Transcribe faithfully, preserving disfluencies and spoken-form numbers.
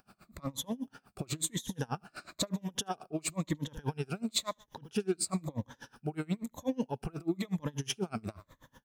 방송 보실 수 있습니다. 짧은 문자 오십 원, 긴 문자 백 원이들은 샵 구칠삼공 무료인 콩 어플에도 의견 보내주시기 바랍니다.